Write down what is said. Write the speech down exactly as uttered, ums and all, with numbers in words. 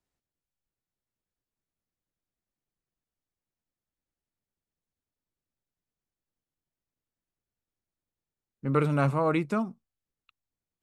Mi personaje favorito.